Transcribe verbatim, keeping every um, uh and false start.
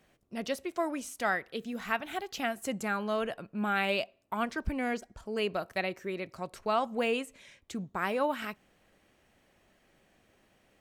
Now, just before we start, if you haven't had a chance to download my Entrepreneur's Playbook that I created called twelve Ways to Biohack